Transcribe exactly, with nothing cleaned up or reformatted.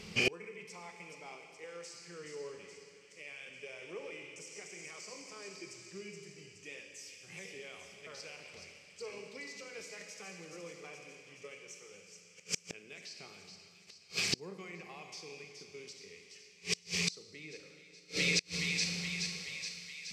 We're going to be talking about air superiority and uh, really discussing how sometimes it's good to be dense, right? Yeah, exactly. So please join us next time. We're really glad that you joined us for this. And next time, we're going to obsolete the boost gauge. So be there. Be there.